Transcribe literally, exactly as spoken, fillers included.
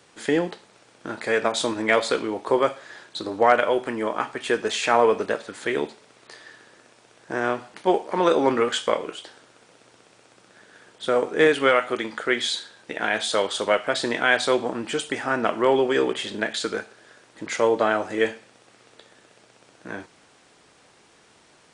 field. Okay, that's something else that we will cover. So the wider open your aperture, the shallower the depth of field. Uh, but I'm a little underexposed. So here's where I could increase the I S O. So by pressing the I S O button just behind that roller wheel, which is next to the control dial here. Uh,